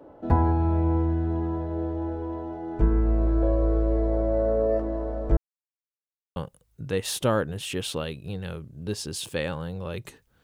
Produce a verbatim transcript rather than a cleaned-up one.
They start and it's just like, you know, this is failing. Like,